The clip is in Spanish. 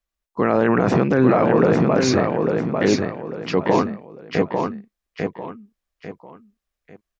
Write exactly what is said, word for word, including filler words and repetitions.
Con la denominación del lago del embalse, el Chocón, Chocón, Chocón, Chocón.